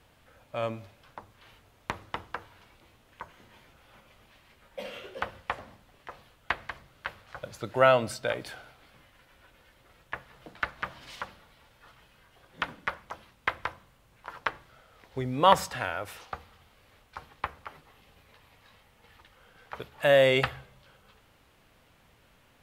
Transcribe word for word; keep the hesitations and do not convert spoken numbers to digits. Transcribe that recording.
Um, that's the ground state. We must have that A